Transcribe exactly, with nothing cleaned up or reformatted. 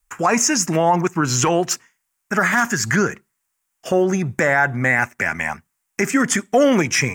twice as long with results that are half as good. Holy bad math, Batman. If you were to only change